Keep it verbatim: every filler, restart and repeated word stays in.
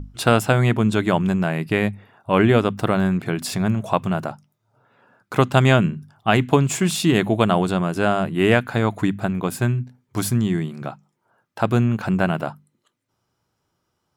차 사용해 본 적이 없는 나에게 얼리 어댑터라는 별칭은 과분하다. 그렇다면 아이폰 출시 예고가 나오자마자 예약하여 구입한 것은 무슨 이유인가? 답은 간단하다.